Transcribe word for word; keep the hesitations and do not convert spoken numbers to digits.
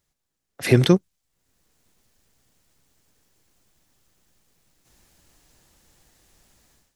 فهمتوا؟